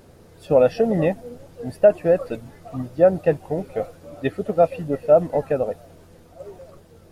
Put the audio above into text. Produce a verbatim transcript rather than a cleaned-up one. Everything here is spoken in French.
Sur la cheminée, une statuette, une diane quelconque, des photographies de femmes encadrées.